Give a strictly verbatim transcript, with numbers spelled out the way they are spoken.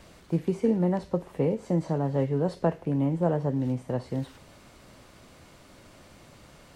Difícilment es pot fer sense les ajudes pertinents de les administracions